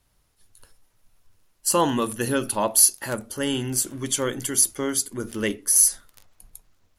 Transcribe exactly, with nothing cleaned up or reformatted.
Some of the hilltops have plains which are interspersed with lakes.